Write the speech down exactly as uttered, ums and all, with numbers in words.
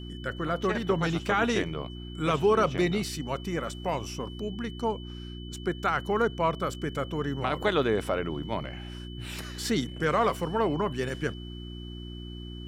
da quel lato certo, lì Domenicali lavora benissimo, attira sponsor, pubblico, spettacolo e porta spettatori nuovi. Ma quello deve fare lui, Mone. Sì, però la Formula uno viene più